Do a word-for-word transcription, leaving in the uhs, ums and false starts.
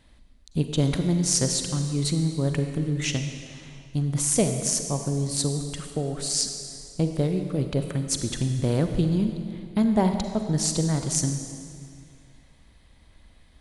If gentlemen insist on using the word revolution in the sense of a resort to force, a very great difference between their opinion and that of Mister Madison.